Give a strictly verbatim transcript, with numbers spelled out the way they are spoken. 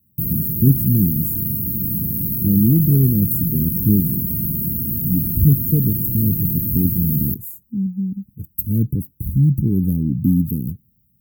Which means, when you're going out to the occasion, you picture the type of occasion it is, mm-hmm. the type of people that will be there,